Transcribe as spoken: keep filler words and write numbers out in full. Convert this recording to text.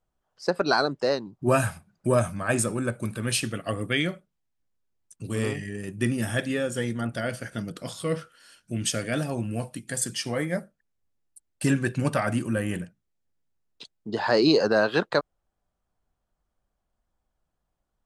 سافر لعالم تاني. وهم وهم عايز اقول لك، كنت ماشي بالعربيه امم. والدنيا هاديه، زي ما انت عارف احنا متاخر، ومشغلها وموطي الكاسيت شويه. كلمه متعه دي قليله. دي حقيقة، ده غير